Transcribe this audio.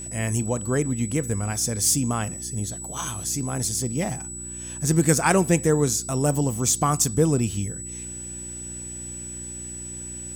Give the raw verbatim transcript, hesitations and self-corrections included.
And he, what grade would you give them? And I said a C minus. And he's like, wow, a C minus. I said, yeah. I said, because I don't think there was a level of responsibility here.